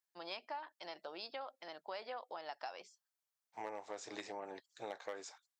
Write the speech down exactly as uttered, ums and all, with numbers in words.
muñeca, en el tobillo, en el cuello o en la cabeza. Bueno, facilísimo, en, el, en la cabeza.